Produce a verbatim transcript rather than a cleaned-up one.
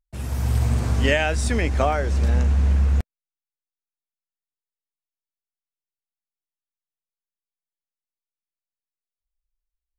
Yeah, there's too many cars, man.